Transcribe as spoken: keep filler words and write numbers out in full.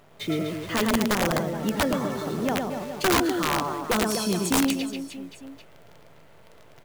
时，他遇到了一个老朋友，正好要去京。